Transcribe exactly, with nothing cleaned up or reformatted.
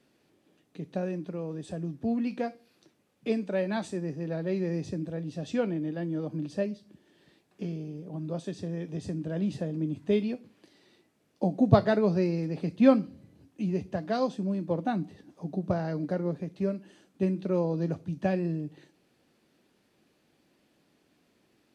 que está dentro de salud pública, entra en ACE desde la ley de descentralización en el año dos mil seis, eh, cuando ACE se descentraliza del ministerio, ocupa cargos de, de gestión y destacados y muy importantes. Ocupa un cargo de gestión dentro del hospital